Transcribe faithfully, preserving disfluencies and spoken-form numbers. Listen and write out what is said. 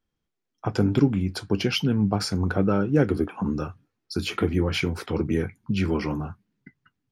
A ten drugi, co pociesznym basem gada, jak wygląda? — zaciekawiła się w torbie dziwożona.